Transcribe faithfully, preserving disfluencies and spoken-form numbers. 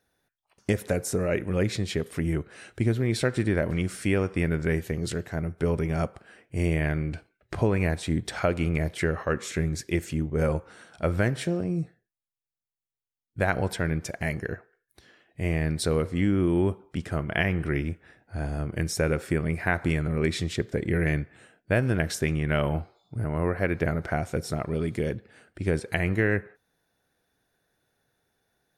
if that's the right relationship for you. Because when you start to do that, when you feel at the end of the day, things are kind of building up and pulling at you, tugging at your heartstrings, if you will, eventually that will turn into anger. And so if you become angry um, instead of feeling happy in the relationship that you're in, then the next thing you know, you know, we're headed down a path that's not really good, because anger